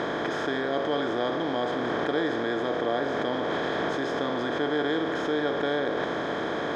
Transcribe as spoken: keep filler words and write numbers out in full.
que ser atualizado no máximo de três meses atrás. Então, se estamos em fevereiro, que seja até